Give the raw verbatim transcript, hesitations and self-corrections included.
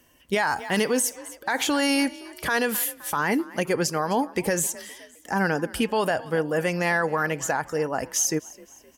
Yeah, yeah. And it was actually kind of fine. Like it was normal because, I don't know, the people that were living there weren't exactly like super